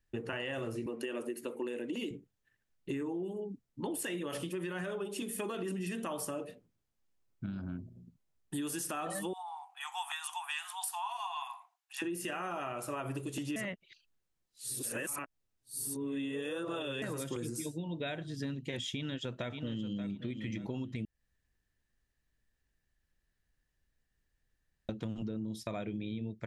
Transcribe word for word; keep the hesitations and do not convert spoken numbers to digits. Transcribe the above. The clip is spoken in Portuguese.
Petar elas e manter elas dentro da coleira ali, eu não sei. Eu acho que a gente vai virar realmente feudalismo digital, sabe? Uhum. E os estados vão. E o governo, os governos vão só gerenciar, sei lá, a vida cotidiana. É. Sucesso. Suela, é, eu acho coisas. Que tem algum lugar dizendo que a China já está com o tá intuito de como tem. Estão dando um salário mínimo para